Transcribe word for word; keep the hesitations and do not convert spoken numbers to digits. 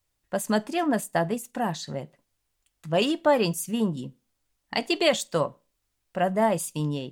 Посмотрел на стадо и спрашивает: «Твои, парень, свиньи? А тебе что? Продай свиней.